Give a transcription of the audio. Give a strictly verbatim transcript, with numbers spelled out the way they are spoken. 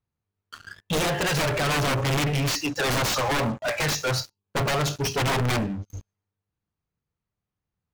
Hi ha tres arcades al primer pis i tres al segon, aquestes tapades posteriorment.